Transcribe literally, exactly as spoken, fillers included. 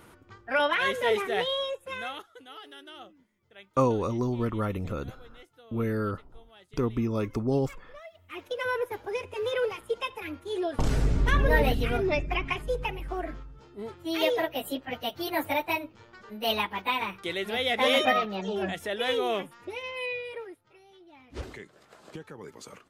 Robando la mesa. No, no, no, no. Oh, a Little Red Riding Hood, where there'll be like the wolf. Aquí no vamos a poder tener una cita tranquilos. Vamos no, a nuestra casita mejor. Sí, yo creo que sí, porque aquí nos tratan de la patada. Que les vaya bien. Hasta luego. Cero estrellas. ¿Qué? ¿Qué acaba de pasar?